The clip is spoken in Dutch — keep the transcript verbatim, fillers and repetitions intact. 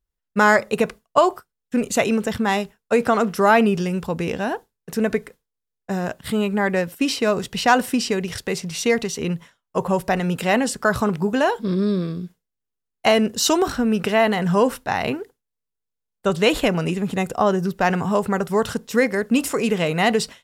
Maar ik heb ook, toen zei iemand tegen mij, oh, je kan ook dry needling proberen. En toen heb ik, uh, ging ik naar de fysio, een speciale fysio die gespecialiseerd is in ook hoofdpijn en migraine. Dus daar kan je gewoon op googlen. Mm. En sommige migraine en hoofdpijn, dat weet je helemaal niet. Want je denkt, oh, dit doet pijn in mijn hoofd. Maar dat wordt getriggerd, niet voor iedereen. Hè? Dus